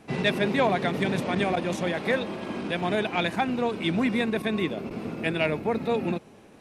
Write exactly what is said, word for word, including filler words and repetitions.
Defendió la canción española Yo soy aquel de Manuel Alejandro y muy bien defendida. En el aeropuerto uno